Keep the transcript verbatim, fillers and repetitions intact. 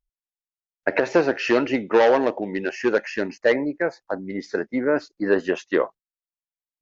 Aquestes accions inclouen la combinació d'accions tècniques, administratives i de gestió.